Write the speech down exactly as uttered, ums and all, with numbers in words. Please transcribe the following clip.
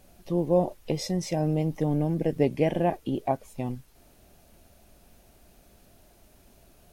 Tuvo esencialmente un nombre de guerra y acción.